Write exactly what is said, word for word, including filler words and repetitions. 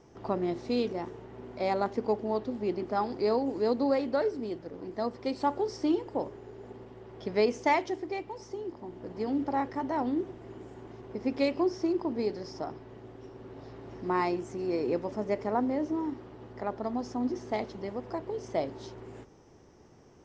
com a minha filha, ela ficou com outro vidro. Então, eu, eu doei dois vidros. Então, eu fiquei só com cinco. Que veio sete, eu fiquei com cinco. Eu dei um para cada um. E fiquei com cinco vidros só. Mas e, eu vou fazer aquela mesma, aquela promoção de sete. Daí eu vou ficar com sete.